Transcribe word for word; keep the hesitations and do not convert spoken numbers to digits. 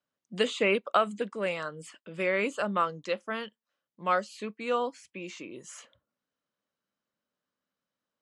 The shape of the glands varies among different marsupial species.